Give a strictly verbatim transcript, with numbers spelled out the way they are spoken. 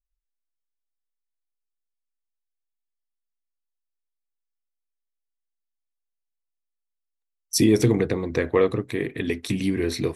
Sí, estoy completamente de acuerdo. Creo que el equilibrio es lo